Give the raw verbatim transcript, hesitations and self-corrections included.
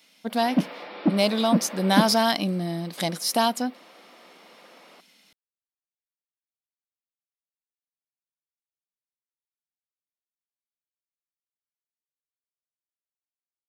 Noordwijk in Nederland, de NASA in uh, de Verenigde Staten.